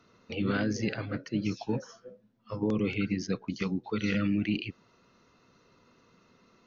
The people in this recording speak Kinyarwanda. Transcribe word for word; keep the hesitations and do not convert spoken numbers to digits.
ntibazi amategeko aborohereza kujya gukorera muri ibi